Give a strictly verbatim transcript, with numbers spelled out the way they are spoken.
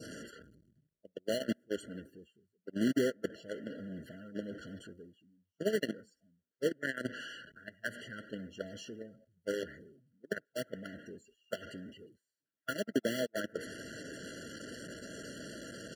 of the law enforcement officials of the New York Department of Environmental Conservation. Joining us on the program, I have Captain Joshua Verhaeghe. We're going to talk about this shocking case. How did wildlife